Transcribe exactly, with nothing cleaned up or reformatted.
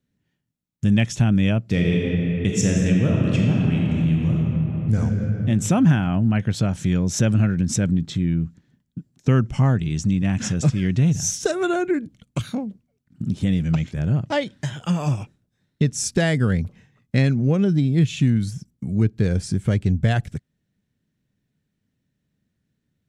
The next time they update, it says they will, but you're not reading the new logo. No. And somehow Microsoft feels seven hundred seventy-two third parties need access to your data. seven hundred Oh. You can't even make that up. I oh, it's staggering. And one of the issues with this, if I can back the